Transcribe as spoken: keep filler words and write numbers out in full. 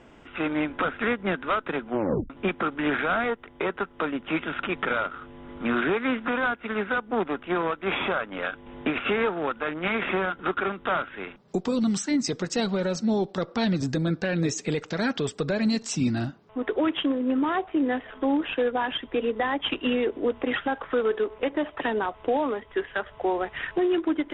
имеем последние два-три года и приближает этот политический крах. Неужели избиратели забудут его обещания і всі його дальнейшие викрутасы? У пэўным сэнсе працягвае размову пра памяць да ментальнасць электарату спадарня Цина. Вот очень внимательно слушаю ваши передачи и вот пришла к выводу, эта страна полностью совковая. Но не будет